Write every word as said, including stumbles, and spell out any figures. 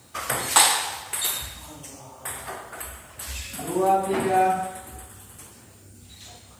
dua tiga